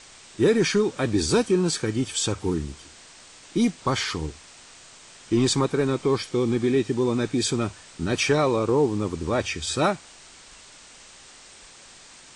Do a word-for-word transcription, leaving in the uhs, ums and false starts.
я решил обязательно сходить в Сокольники. И пошел. И несмотря на то, что на билете было написано «начало ровно в два часа»,